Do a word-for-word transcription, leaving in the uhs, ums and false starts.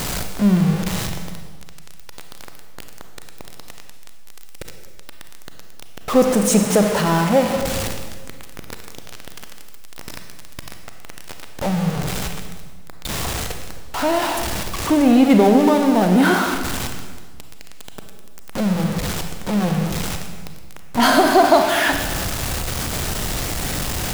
음. 그것도 직접 다 해? 어. 아, 근데 일이 너무 많은 거 아니야? 응, 응.